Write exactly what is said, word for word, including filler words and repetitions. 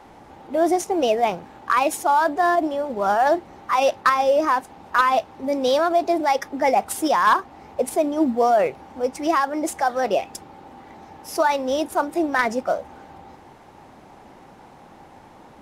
it was just amazing. I saw the new world. I I have I the name of it is like Galaxia. It's a new world which we haven't discovered yet. So I need something magical.